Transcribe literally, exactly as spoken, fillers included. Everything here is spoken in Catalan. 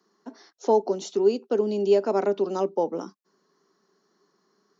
fou construït per un indià que va retornar al poble.